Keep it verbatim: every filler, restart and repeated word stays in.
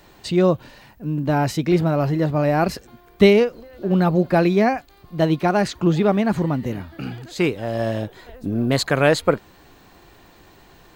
de ciclisme de les Illes Balears té una vocalia dedicada exclusivament a Formentera. Sí, eh, més que res perquè